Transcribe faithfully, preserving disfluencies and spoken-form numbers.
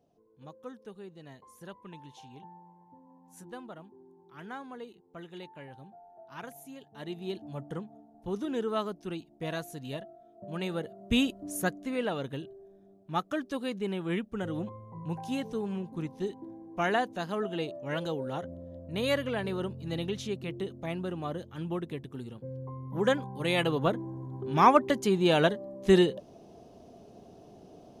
மக்கள் தொகை தின சிறப்பு நிகழ்ச்சியில் சிதம்பரம் அண்ணாமலை பல்கலைக்கழகம் அரசியல் அறிவியல் மற்றும் பொது நிர்வாகத்துறை பேராசிரியர் முனைவர் பி சக்திவேல் அவர்கள் மக்கள் தொகை தின விழிப்புணர்வும் முக்கியத்துவமும் குறித்து பல தகவல்களை வழங்க உள்ளார். நேயர்கள் அனைவரும் இந்த நிகழ்ச்சியை கேட்டு பயன்பெறுமாறு அன்போடு கேட்டுக்கொள்கிறோம். உடன் உரையாடுபவர் மாவட்ட செய்தியாளர் திரு